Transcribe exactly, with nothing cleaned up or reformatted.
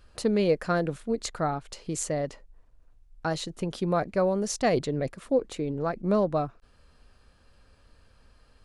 "To me, a kind of witchcraft," he said. "I should think you might go on the stage and make a fortune, like Melba."